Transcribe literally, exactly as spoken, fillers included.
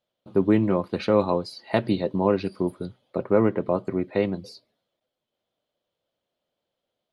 At the window of the show-house, Happy had mortgage approval, but worried about the repayments.